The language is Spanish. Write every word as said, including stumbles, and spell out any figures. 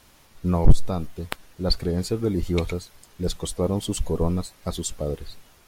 No obstante, las creencias religiosas les costaron sus coronas a sus padres.